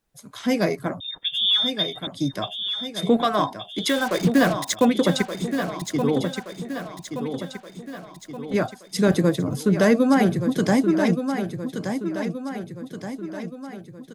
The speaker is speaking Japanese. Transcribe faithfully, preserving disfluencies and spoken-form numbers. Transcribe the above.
その海外から、海外から聞いた。そこかな。一応なんか行くなら口コミとかチェックするならいいけど、いや、違う違う違う。それだいぶ前に、ほんとだいぶ前に、ほんとだいぶ前に、ほんとだいぶ前に、ほんとだいぶ前に、ほんとだいぶ前に、ほんと